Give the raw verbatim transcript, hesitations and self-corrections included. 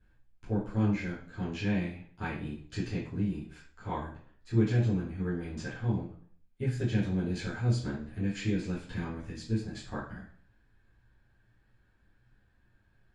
Pour prendre congé, that is, to take leave, card, to a gentleman who remains at home, if the gentleman is her husband and if she has left town with his business partner.